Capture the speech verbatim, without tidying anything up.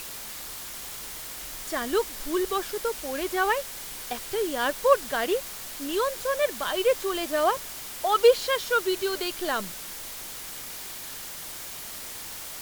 চালক ভুলবশত পড়ে যাওয়ায় একটা এয়ারপোর্ট গাড়ি নিয়ন্ত্রণের বাইরে চলে যাওয়ার অবিশ্বাস্য ভিডিও দেখলাম।